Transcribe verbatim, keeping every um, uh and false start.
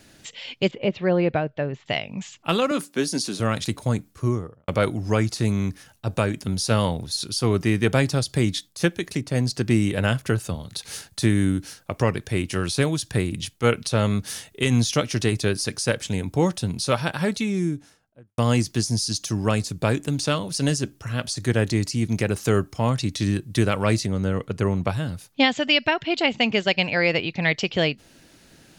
It's it's really about those things. A lot of businesses are actually quite poor about writing about themselves. So the, the About Us page typically tends to be an afterthought to a product page or a sales page. But um, in structured data, it's exceptionally important. So how, how do you advise businesses to write about themselves? And is it perhaps a good idea to even get a third party to do that writing on their, their own behalf? Yeah, so the About page, I think, is like an area that you can articulate